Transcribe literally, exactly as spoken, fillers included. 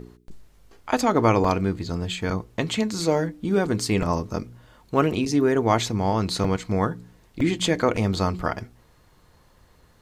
I talk about a lot of movies on this show, and chances are you haven't seen all of them. Want an easy way to watch them all and so much more? You should check out Amazon Prime.